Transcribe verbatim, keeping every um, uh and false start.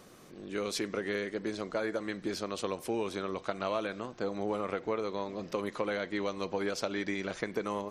Yo siempre que, que pienso en Cádiz también pienso no solo en fútbol, sino en los carnavales, ¿no? Tengo muy buenos recuerdos con, con todos mis colegas aquí cuando podía salir y la gente no,